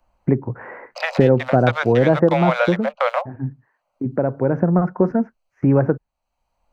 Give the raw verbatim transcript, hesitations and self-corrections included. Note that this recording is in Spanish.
explico. Sí, sí, Pero que no para estás poder recibiendo hacer como más el cosas, alimento, ¿no? ajá, y para poder hacer más cosas, sí vas a